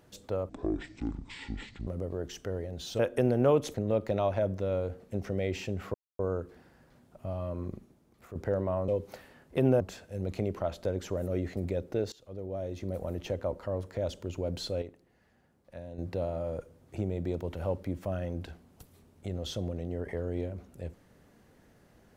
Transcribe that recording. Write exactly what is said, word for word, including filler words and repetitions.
Uh, I've ever experienced. So in the notes, you can look, and I'll have the information for for, um, for Paramount. So in the in McKinney Prosthetics, where I know you can get this. Otherwise, you might want to check out Carl Casper's website, and uh, he may be able to help you find, you know, someone in your area. If